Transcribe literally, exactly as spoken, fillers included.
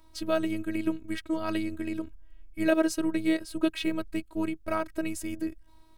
சிவாலயங்களிலும் விஷ்ணு ஆலயங்களிலும் இளவரசருடைய சுகக்ஷேமத்தை கோரி பிரார்த்தனை செய்து